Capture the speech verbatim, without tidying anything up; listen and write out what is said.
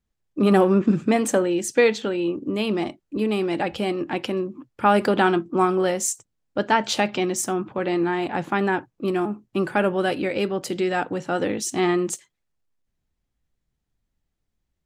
you know, mentally, spiritually, name it, you name it. I can, I can probably go down a long list, but that check-in is so important. I, I find that, you know, incredible that you're able to do that with others. And